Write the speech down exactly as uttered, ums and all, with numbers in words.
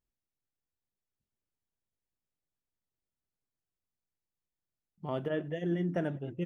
ما هو ده ده اللي انت نبهتني